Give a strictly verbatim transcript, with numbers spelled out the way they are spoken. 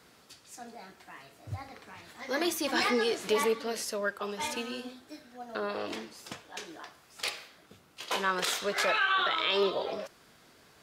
Let me see if I can get Disney Plus to work on this T V. Um, and I'm gonna switch up the angle.